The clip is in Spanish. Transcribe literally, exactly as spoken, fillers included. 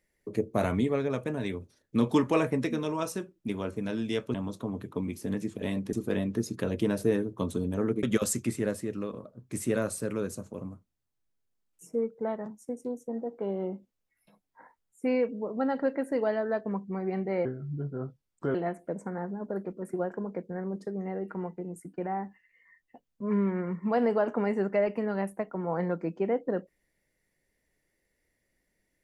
que para mí valga la pena, digo. No culpo a la gente que no lo hace, digo, al final del día pues, tenemos como que convicciones diferentes, diferentes y cada quien hace con su dinero lo que yo sí quisiera hacerlo, quisiera hacerlo de esa forma. Sí, claro, sí, sí, siento que sí, bu- bueno, creo que eso igual habla como que muy bien de de las personas, ¿no? Porque pues igual como que tener mucho dinero y como que ni siquiera, mm, bueno, igual como dices, cada quien lo gasta como en lo que quiere, pero